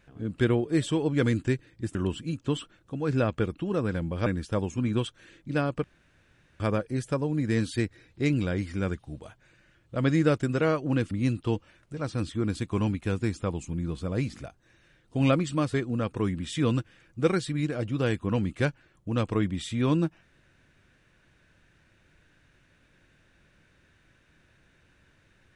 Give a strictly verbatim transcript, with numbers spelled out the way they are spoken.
Pero eso, obviamente, es de los hitos, como es la apertura de la embajada en Estados Unidos y la embajada estadounidense en la isla de Cuba. La medida tendrá un efecto de las sanciones económicas de Estados Unidos a la isla. Con la misma hace una prohibición de recibir ayuda económica, una prohibición